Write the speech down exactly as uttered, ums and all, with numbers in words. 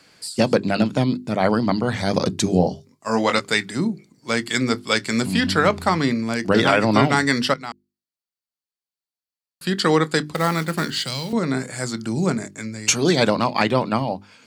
Yeah, but none of them that I remember have a dual. Or what if they do? Like in the like in the future, mm. upcoming, like right, not, I don't they're know. They're not getting shut down. Future, what if they put on a different show and it has a dual in it? And they truly, I don't know. I don't know.